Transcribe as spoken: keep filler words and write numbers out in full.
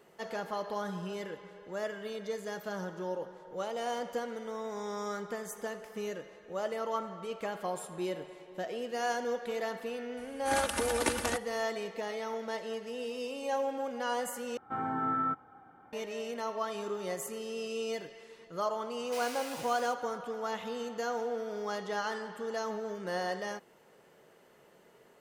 فطهر والرجز فاهجر ولا تمنن تستكثر ولربك فاصبر فإذا نقر في الناقور فذلك يومئذ يوم عسير غير يسير ذرني ومن خلقت وحيدا وجعلت له مالا